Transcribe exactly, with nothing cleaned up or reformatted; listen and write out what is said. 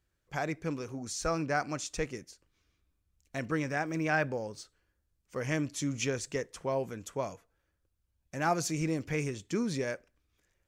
Paddy Pimblett, who's selling that much tickets and bringing that many eyeballs, for him to just get twelve and twelve. And obviously he didn't pay his dues yet,